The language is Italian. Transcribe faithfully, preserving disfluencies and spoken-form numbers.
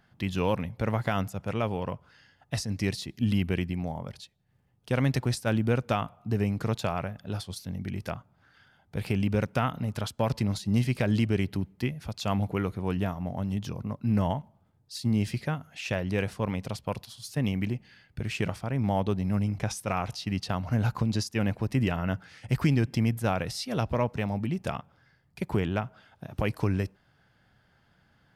tutti i giorni, per vacanza, per lavoro, è sentirci liberi di muoverci. Chiaramente questa libertà deve incrociare la sostenibilità, perché libertà nei trasporti non significa liberi tutti, facciamo quello che vogliamo ogni giorno, no, significa scegliere forme di trasporto sostenibili per riuscire a fare in modo di non incastrarci, diciamo, nella congestione quotidiana e quindi ottimizzare sia la propria mobilità che quella eh, poi collettiva.